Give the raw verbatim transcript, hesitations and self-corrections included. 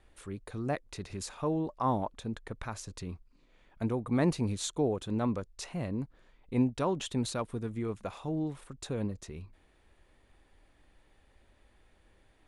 for he collected his whole art and capacity, and augmenting his score to number ten, indulged himself with a view of the whole fraternity.